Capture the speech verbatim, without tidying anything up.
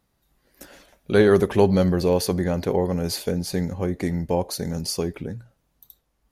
Later the club members also began to organise fencing, hiking, boxing and cycling.